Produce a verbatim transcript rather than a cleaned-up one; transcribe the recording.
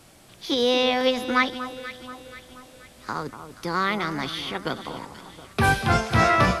Here is night. I'll dine on the sugar bowl.